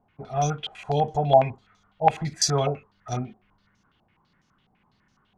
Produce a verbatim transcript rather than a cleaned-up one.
Alt-Vorpommern offiziell ein